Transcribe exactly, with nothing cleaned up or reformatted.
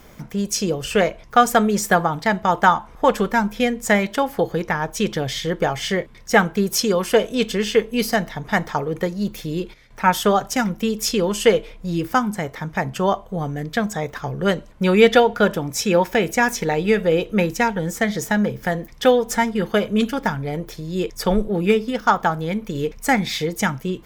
低汽油税。高森密斯的网站报道，霍楚当天在州府回答记者时表示，降低汽油税一直是预算谈判讨论的议题。他说，降低汽油税已放在谈判桌，我们正在讨论。纽约州各种汽油费加起来约为每加仑三十三美分。州参议会民主党人提议从五月一号到年底暂时降低